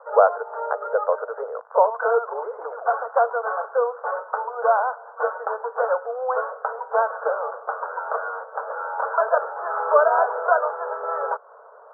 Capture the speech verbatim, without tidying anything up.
quatro. Aqui da Toca do Vinil. Toca do Vinil. Essa casa não é tão segura. Precisa ter alguma explicação. Mas é preciso coragem pra não se